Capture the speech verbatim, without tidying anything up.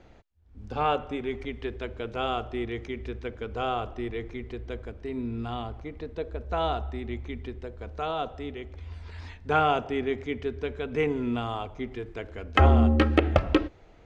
धा तिरे किट तक धा तिरे किट तक धा तिरे किट तक तिन्ना किट तक ता तिरे किट तक ता तिरे धा तिरे किट तक धिन्ना किट तक धा।